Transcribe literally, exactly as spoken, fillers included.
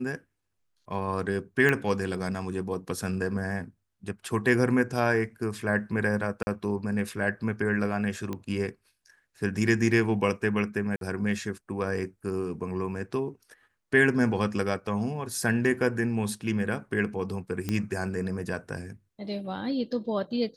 है। और पेड़ पौधे लगाना मुझे बहुत पसंद है। मैं जब छोटे घर में था, एक फ्लैट में रह रहा था, तो मैंने फ्लैट में पेड़ लगाने शुरू किए। फिर धीरे धीरे वो बढ़ते बढ़ते मैं घर में शिफ्ट हुआ, एक बंगलो में। तो पेड़ मैं बहुत लगाता हूँ, और संडे का दिन मोस्टली मेरा पेड़ पौधों पर ही ध्यान देने में जाता है। अरे वाह, ये तो बहुत ही